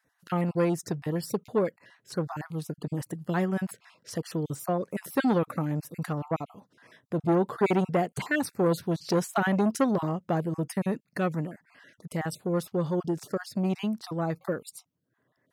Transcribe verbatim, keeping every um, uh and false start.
find ways to better support survivors of domestic violence, sexual assault, and similar crimes in Colorado. The bill creating that task force was just signed into law by the Lieutenant Governor. The task force will hold its first meeting July first.